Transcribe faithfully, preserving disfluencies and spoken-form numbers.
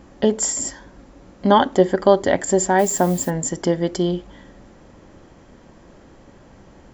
It's not difficult to exercise some sensitivity